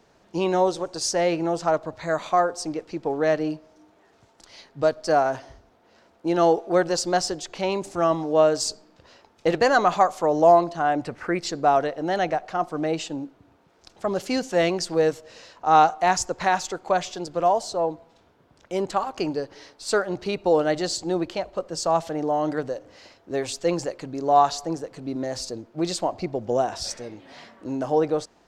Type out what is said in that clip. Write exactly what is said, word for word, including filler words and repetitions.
He knows what to say. He knows how to prepare hearts and get people ready. But, uh, you know, where this message came from was, it had been on my heart for a long time to preach about it, and then I got confirmation from a few things with uh, ask the pastor questions, but also in talking to certain people, and I just knew we can't put this off any longer, that there's things that could be lost, things that could be missed, and we just want people blessed, and, and the Holy Ghost